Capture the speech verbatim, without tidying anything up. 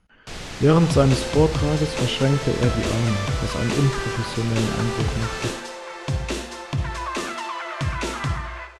Während seines Vortrages verschränkte er die Arme, was einen unprofessionellen Eindruck machte.